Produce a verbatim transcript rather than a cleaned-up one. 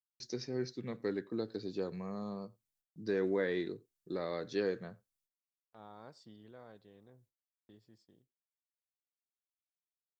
Usted se ha visto una película que se llama The Whale, la ballena. Ah, sí, la ballena. Sí, sí, sí.